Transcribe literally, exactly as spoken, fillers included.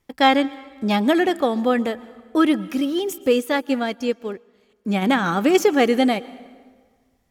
കരൺ ഞങ്ങളുടെ കോമ്പൗണ്ട് ഒരു green space ആക്കി മാറ്റിയപ്പോൾ ഞാൻ ആവേശഭരിതനായി.